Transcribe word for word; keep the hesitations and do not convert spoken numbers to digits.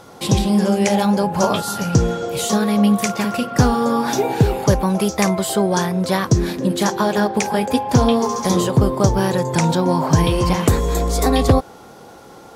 星星和月亮都破碎，你说你名字叫 Kiko， 会蹦迪但不是玩家，你骄傲到不会低头，但是会乖乖的等着我回家。现在就